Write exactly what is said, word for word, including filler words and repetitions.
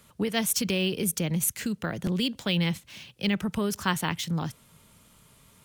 With us today is Dennis Cooper, the lead plaintiff in a proposed class action lawsuit.